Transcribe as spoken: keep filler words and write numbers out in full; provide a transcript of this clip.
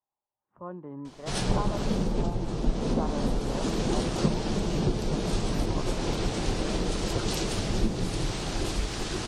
Von den Grenzarbeitern